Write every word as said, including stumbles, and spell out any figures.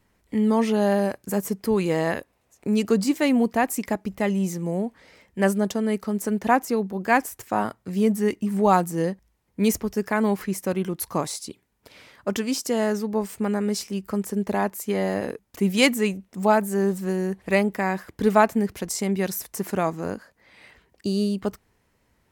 Może zacytuję: niegodziwej mutacji kapitalizmu naznaczonej koncentracją bogactwa, wiedzy i władzy, niespotykaną w historii ludzkości. Oczywiście Zubow ma na myśli koncentrację tej wiedzy i władzy w rękach prywatnych przedsiębiorstw cyfrowych i pod